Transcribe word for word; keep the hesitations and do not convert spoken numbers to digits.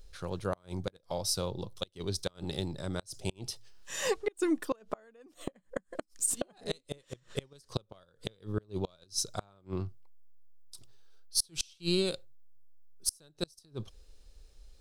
natural drawing, but it also looked like it was done in M S Paint. Get some clip art in there. Yeah, it, it, it was clip art. It, it really was. Um, so she sent this to the